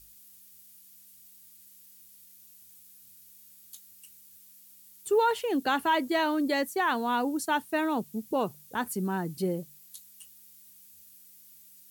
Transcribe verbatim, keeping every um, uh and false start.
Túwó ṣìnkáfá jẹ́ oúnjẹ tí àwọn Haúsá fẹ́ràn púpọ̀ láti máa jẹ.